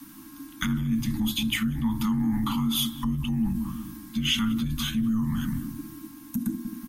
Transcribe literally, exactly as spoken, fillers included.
Elle a été constituée notamment grâce aux dons des chefs des tribus eux-mêmes.